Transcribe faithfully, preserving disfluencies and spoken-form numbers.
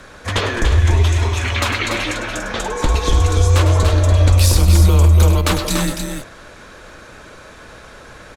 Qui sommes là dans la beauté.